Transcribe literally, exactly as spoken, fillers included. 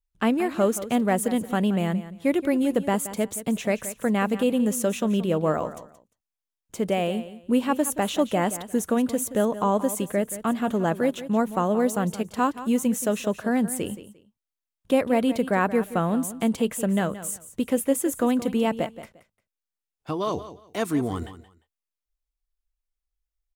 I'm your host and resident funny man, here to bring you the best tips and tricks for navigating the social media world. Today, we have a special guest who's going to spill all the secrets on how to leverage more followers on TikTok using social currency. Get ready to grab your phones and take some notes, because this is going to be epic. Hello, everyone.